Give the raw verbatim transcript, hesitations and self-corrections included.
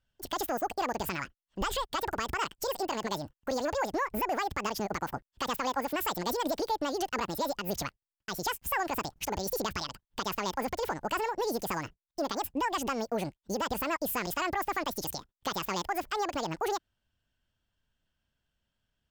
Качество услуг и работу персонала. Дальше Катя покупает подарок через интернет-магазин. Курьер его привозит, но забывает подарочную упаковку. Катя оставляет отзыв на сайте магазина, где кликает на виджет обратной связи отзывчиво. А сейчас в салон красоты, чтобы привести себя в порядок. Катя оставляет отзыв по телефону, указанному на визитке салона. И, наконец, долгожданный ужин. Еда, персонал и сам ресторан просто фантастические. Катя оставляет отзыв о необыкновенном ужине